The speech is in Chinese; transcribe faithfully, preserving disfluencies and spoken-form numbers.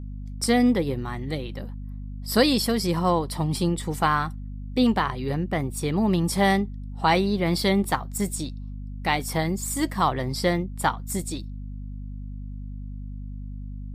真的也蛮累的，所以休息后重新出发，并把原本节目名称怀疑人生找自己改成思考人生找自己。